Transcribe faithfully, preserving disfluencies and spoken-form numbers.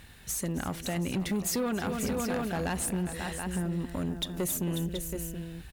bisschen auf deine Intuition, auf Intuition verlassen ähm, und wissen,